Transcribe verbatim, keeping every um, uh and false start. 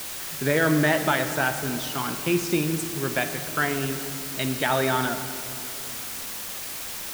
They are met by assassins Sean Hastings, Rebecca Crane, and Galliana